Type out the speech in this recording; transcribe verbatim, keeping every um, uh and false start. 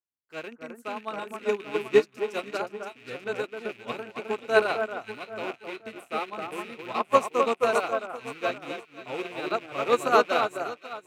ಕರೆಂಟಿನ ಸಾಮಾನಿಗೆ ಎಷ್ಟು ಚಂದ ಎಲ್ಲದಕ್ಕೂ ವಾರಂಟಿ ಕೊಡ್ತಾರ ಮತ್ತ ಅವ್ರ ಕೊಟ್ಟಿದ್ದ ಸಾಮಾನು ವಾಪಸ್ ತಗೋತಾರ. ಹಿಂಗಾಗಿ ಅವ್ರನ್ನೆಲ್ಲ ಭರೋಸಾ ಅದ.